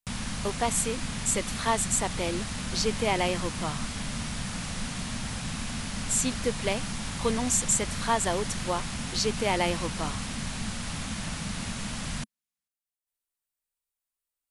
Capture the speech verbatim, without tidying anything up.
Au passé, cette phrase s'appelle « J'étais à l'aéroport ». S'il te plaît, prononce cette phrase à haute voix, « J'étais à l'aéroport ».